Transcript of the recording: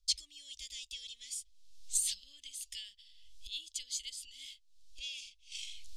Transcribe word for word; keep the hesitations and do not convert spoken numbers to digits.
仕込みをいただいております。そうですか。いい調子ですね。ええ。